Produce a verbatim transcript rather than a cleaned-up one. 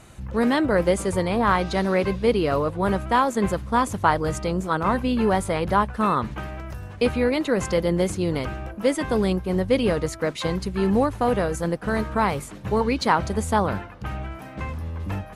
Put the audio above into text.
Remember, this is an A I-generated video of one of thousands of classified listings on R V U S A dot com. If you're interested in this unit, visit the link in the video description to view more photos and the current price, or reach out to the seller.